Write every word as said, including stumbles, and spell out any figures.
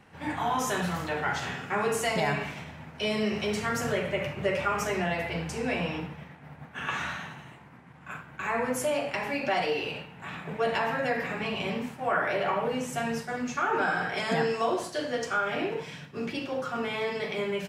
It all stems from depression. I would say, yeah. in in terms of like the the counseling that I've been doing, I would say everybody, whatever they're coming in for, it always stems from trauma. And yeah. most of the time, when people come in and they